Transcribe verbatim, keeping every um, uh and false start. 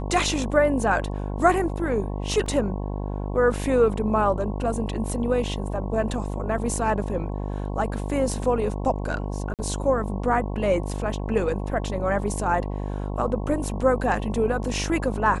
Dash his brains out! Run him through! Shoot him! Were a few of the mild and pleasant insinuations that went off on every side of him, like a fierce volley of popguns, and a score of bright blades flashed blue and threatening on every side, while the prince broke out into another shriek of laughter.